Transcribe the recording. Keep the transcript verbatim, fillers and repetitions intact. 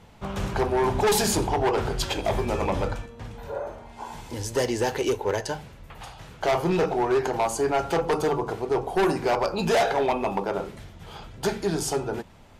ka mori ko sisin kwabo daga cikin abin da na mallaka. Yanzu dadi za ka iya korata? Kafin na kore ka ma sai na tabbatar baka fi da ko riga ba in dai akan wannan maganar. Duk irin san da